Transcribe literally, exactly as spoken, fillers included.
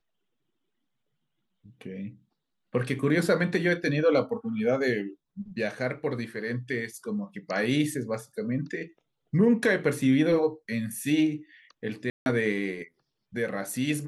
Ok. Porque curiosamente yo he tenido la oportunidad de viajar por diferentes como que países, básicamente. Nunca he percibido en sí el tema de, de racismo